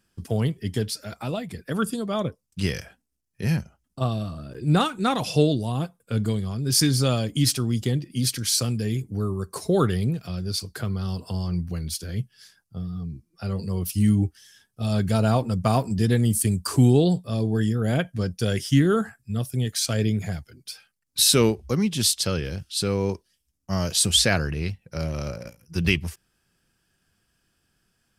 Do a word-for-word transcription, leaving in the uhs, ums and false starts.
the point. It gets, I like it. Everything about it. Yeah. Yeah. Uh, not, not a whole lot uh, going on. This is uh, Easter weekend, Easter Sunday. We're recording. Uh, this will come out on Wednesday. Um, I don't know if you uh, got out and about and did anything cool uh, where you're at, but uh, here, nothing exciting happened. So let me just tell you. So, uh, so Saturday, uh, the day before,